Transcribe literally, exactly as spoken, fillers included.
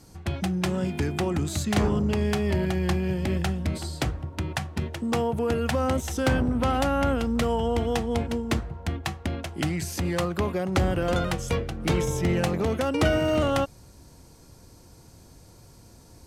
No hay devoluciones, no vuelvas en vano. Y si algo ganaras, y si algo ganaras.